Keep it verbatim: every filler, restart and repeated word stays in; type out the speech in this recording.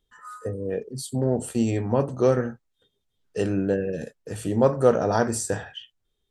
آه، اسمه في متجر ال... في متجر ألعاب السحر.